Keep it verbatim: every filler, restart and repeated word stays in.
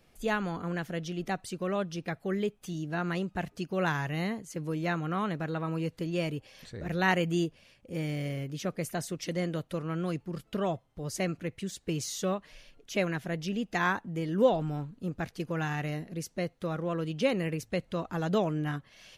Stiamo a una fragilità psicologica collettiva, ma in particolare, se vogliamo, no? Ne parlavamo io e te ieri, sì. parlare di, eh, di ciò che sta succedendo attorno a noi purtroppo sempre più spesso, c'è una fragilità dell'uomo in particolare rispetto al ruolo di genere, rispetto alla donna.